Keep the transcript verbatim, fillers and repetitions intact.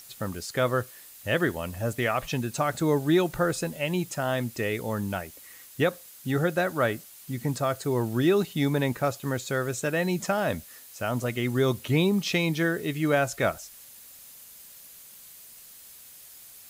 From Discover, everyone has the option to talk to a real person anytime, day or night. Yep, you heard that right. You can talk to a real human in customer service at any time. Sounds like a real game changer if you ask us.